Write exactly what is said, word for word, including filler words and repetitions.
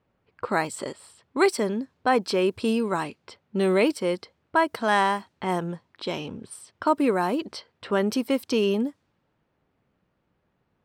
Crisis. Written by J P Wright. Narrated by Claire M. James. Copyright twenty fifteen.